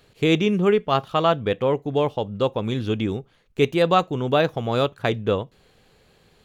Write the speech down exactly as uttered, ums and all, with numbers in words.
সেইদিন ধৰি পাঠশালাত বেতৰ কোবৰ শব্দ কমিল যদিও কেতিয়াবা কোনোবাই সময়ত খাদ্য